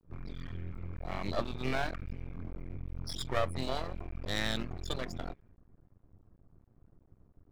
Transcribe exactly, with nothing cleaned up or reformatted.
Um, other than that, subscribe for more, and until next time.